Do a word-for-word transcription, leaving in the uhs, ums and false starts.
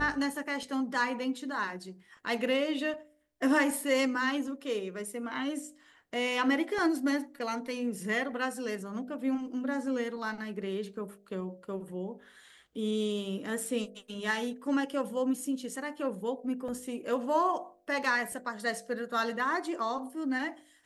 nessa questão da identidade. A igreja vai ser mais o quê? Vai ser mais é, americanos mesmo, porque lá não tem zero brasileiros. Eu nunca vi um, um brasileiro lá na igreja que eu, que eu, que eu vou. E assim, e aí como é que eu vou me sentir? Será que eu vou me conseguir? Eu vou pegar essa parte da espiritualidade, óbvio, né?